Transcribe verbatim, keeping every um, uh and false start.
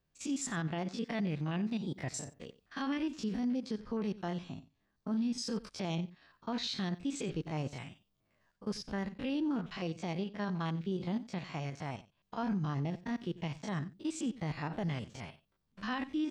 किसी साम्राज्य का निर्माण नहीं कर सकते। हमारे जीवन में जो थोड़े पल हैं उन्हें सुख, चैन और शांति से बिताए जाएं। उस पर प्रेम और भाईचारे का मानवीय रंग चढ़ाया जाए और मानवता की पहचान इसी तरह बनाई जाए। भारतीय